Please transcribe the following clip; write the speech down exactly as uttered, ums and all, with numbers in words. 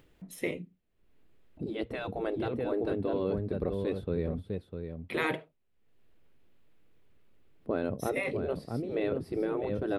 Sí, Y este Y documental este cuenta documental todo este cuenta todo proceso, este digamos. proceso, digamos. claro. Bueno, a Sí, mí, Bueno, no sé a si mí, me, no si sé me si va me, mucho la